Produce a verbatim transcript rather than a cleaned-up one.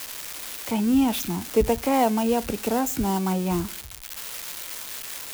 конечно ты такая моя прекрасная моя